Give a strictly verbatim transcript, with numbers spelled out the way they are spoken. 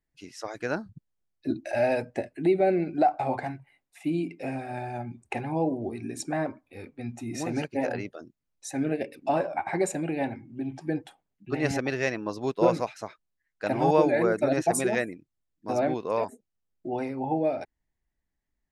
صح كده؟ آه تقريبا، لا هو كان في آه كان هو واللي اسمها بنت منى سمير زكي غانم. تقريبا. سمير غ... اه حاجه سمير غانم، بنت بنته اللي دنيا هي سمير غانم، مظبوط، اه دنيا. صح صح. كان كان هو كل هو العيله ودنيا طالعين سمير مصيف، غانم. طالعين مظبوط اه. مصيف، وهو